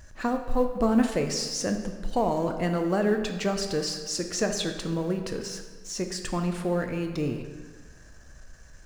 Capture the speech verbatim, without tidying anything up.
How Pope Boniface sent the Paul and a letter to Justus, successor to Mellitus, six twenty-four A D.